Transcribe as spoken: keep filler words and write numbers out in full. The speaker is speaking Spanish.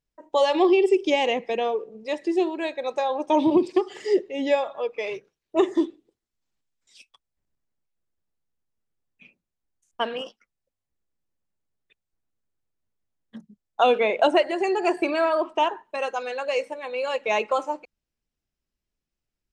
Podemos ir si quieres, pero yo estoy seguro de que no te va a gustar mucho. Y yo, ok. A mí, ok. O sea, yo siento que sí me va a gustar, pero también lo que dice mi amigo de que hay cosas